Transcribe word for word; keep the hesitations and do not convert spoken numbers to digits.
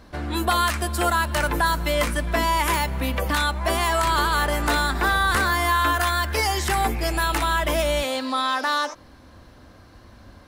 बात छोरा करता पेज पे है पिठा पे वार ना यारा के शौक ना माड़े माड़ा।